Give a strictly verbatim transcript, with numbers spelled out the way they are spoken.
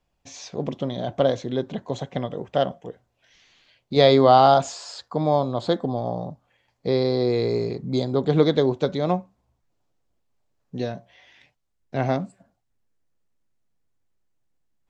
oportunidades para decirle tres cosas que no te gustaron, pues. Y ahí vas como, no sé, como eh, viendo qué es lo que te gusta a ti o no. Ya. Ajá.